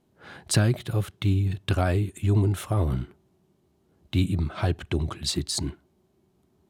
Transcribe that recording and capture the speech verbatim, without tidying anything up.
zeigt auf die drei jungen Frauen, die im Halbdunkel sitzen.